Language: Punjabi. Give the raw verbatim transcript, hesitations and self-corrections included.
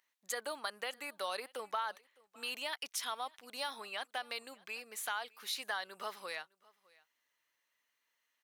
ਜਦੋਂ ਮੰਦਰ ਦੇ ਦੌਰੇ ਤੋਂ ਬਾਅਦ ਮੇਰੀਆਂ ਇੱਛਾਵਾਂ ਪੂਰੀਆਂ ਹੋਈਆਂ ਤਾਂ ਮੈਨੂੰ ਬੇਮਿਸਾਲ ਖੁਸ਼ੀ ਦਾ ਅਨੁਭਵ ਹੋਇਆ।